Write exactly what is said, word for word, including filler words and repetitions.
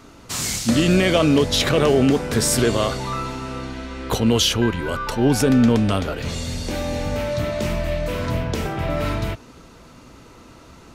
リンネガンの力をもってすればこの勝利は当然の流れ。